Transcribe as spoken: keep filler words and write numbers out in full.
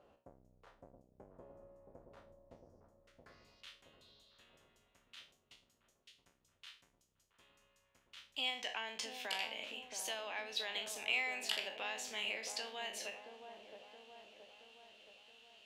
And on to Friday. So I was running some errands for the bus. My hair's still wet, so I